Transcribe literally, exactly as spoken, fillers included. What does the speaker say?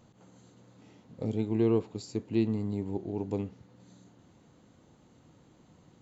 регулировка сцепления нива урбан